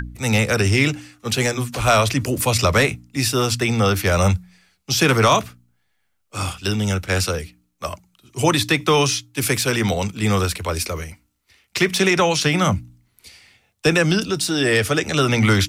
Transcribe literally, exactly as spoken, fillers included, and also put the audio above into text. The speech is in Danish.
af og det hele. Nu tænker jeg, nu har jeg også lige brug for at slappe af. Lige sidde og stene noget i fjerneren. Nu sætter vi det op. Åh, ledningerne passer ikke. Nå, hurtig stikdåse, det fik så lige i morgen. Lige nu, der skal bare lige slappe af. Klip til et år senere. Den der midlertidige forlængerledning løs,